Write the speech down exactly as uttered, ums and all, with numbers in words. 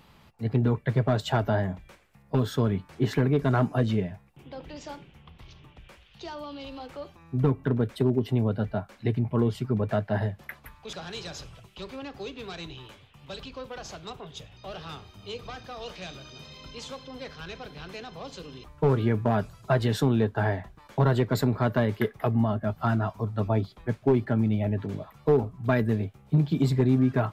लेकिन डॉक्टर के पास छाता है। ओह सॉरी, इस लड़के का नाम अजय है। डॉक्टर साहब, क्या हुआ मेरी माँ को? डॉक्टर बच्चे को कुछ नहीं बताता, लेकिन पड़ोसी को बताता है। कुछ कहा नहीं जा सकता क्योंकि उन्हें कोई बीमारी नहीं है, बल्कि कोई बड़ा सदमा पहुंचा है। और हाँ, एक बात का और ख्याल रखना, इस वक्त उनके खाने पर ध्यान देना बहुत जरूरी है। और ये बात अजय सुन लेता है और अजय कसम खाता है कि अब माँ का खाना और दवाई में कोई कमी नहीं आने दूंगा। ओह बाय द वे, इनकी इस गरीबी का